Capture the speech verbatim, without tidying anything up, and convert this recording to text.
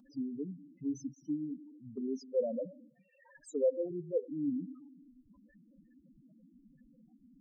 using three hundred sixty days per annum. So whatever is the E